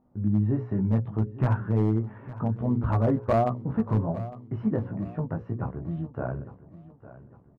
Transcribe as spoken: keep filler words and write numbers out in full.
Stabiliser ses mètres carrés, quand on ne travaille pas, on fait comment? Et si la solution passait par le digital?